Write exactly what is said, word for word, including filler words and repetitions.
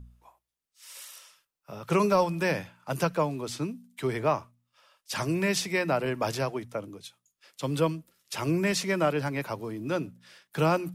그런 가운데 안타까운 것은 교회가 장례식의 날을 맞이하고 있다는 거죠. 점점 장례식의 날을 향해 가고 있는 그러한